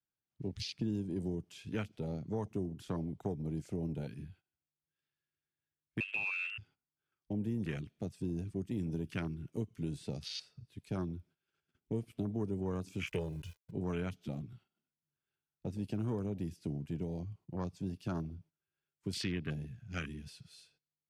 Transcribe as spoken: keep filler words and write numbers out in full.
Och skriv i vårt hjärta vart ord som kommer ifrån dig. Om din hjälp att vi, vårt inre kan upplysas. Att du kan öppna både vårt förstånd och våra hjärtan. Att vi kan höra ditt ord idag och att vi kan få se dig, Herre Jesus.